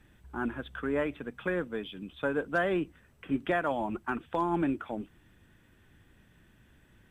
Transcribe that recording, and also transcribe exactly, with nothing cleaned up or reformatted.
and has created a clear vision so that they can get on and farm in confidence